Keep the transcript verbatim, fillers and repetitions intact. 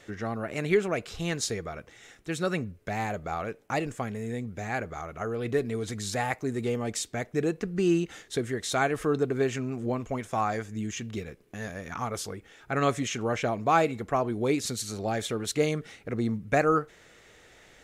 genre. And here's what I can say about it. There's nothing bad about it. I didn't find anything bad about it. I really didn't. It was exactly the game I expected it to be. So if you're excited for The Division one point five, you should get it. Uh, honestly, I don't know if you should rush out and buy it. You could probably wait since it's a live service game. It'll be better